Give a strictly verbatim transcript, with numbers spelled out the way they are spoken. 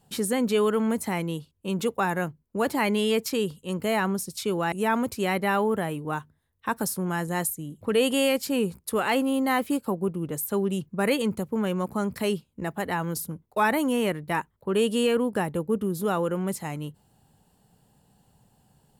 shi zan je wurin mutane, in ji ƙwaron. Wata ne ya ce in gaya musu cewa ya mutu ya dawo rayuwa, haka su ma za su yi. Kurege ya ce, to ai ni na fi ka gudu da sauri, bari in tafi maimakon kai na faɗa musu. Ƙwaron ya yarda, kurege ya ruga da gudu zuwa wurin mutane.